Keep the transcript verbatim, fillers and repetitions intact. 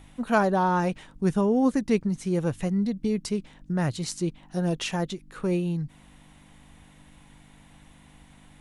cried I, with all the dignity of offended beauty, majesty, and a tragic queen.